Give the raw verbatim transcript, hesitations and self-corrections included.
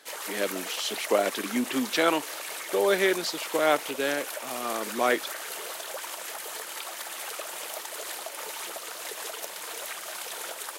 If you haven't subscribed to the YouTube channel, go ahead and subscribe to that. Um, like,